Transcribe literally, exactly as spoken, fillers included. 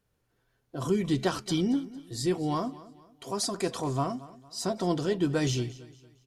Rue des Tartines, zéro un, trois cent quatre-vingts Saint-André-de-Bâgé